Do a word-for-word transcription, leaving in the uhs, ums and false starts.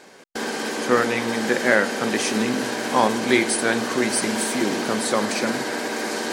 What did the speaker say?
Turning the air conditioning on leads to increasing fuel consumption.